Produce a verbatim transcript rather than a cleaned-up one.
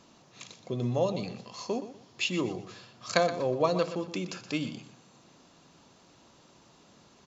Good morning. Hope you have a wonderful day today.